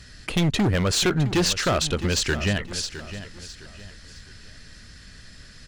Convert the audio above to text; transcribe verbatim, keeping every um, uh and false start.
came to him a certain distrust of Mister Jenks.